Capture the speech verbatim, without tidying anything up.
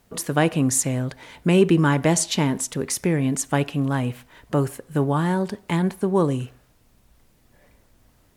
the Vikings sailed may be my best chance to experience Viking life, both the wild and the woolly.